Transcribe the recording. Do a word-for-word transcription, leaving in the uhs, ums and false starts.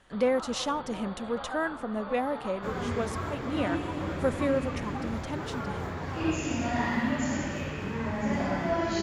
dare to shout to him to return from the barricade, which was quite near, for fear of attracting attention to him.